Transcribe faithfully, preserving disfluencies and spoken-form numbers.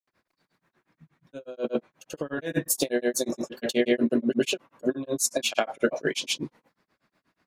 The preferred standards include criteria for membership, governance, and chapter operation.